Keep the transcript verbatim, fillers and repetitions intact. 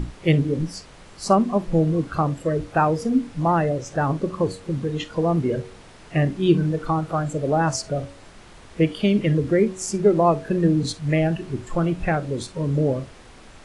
Indians, some of whom would come for a thousand miles down the coast from British Columbia and even the confines of Alaska. They came in the great cedar log canoes manned with twenty paddlers or more.